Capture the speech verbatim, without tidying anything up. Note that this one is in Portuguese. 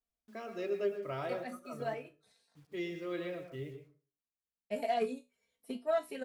Cadeira da Você praia, pesquisou exatamente. aí? Fiz, eu olhei aqui. É, aí fica uma fila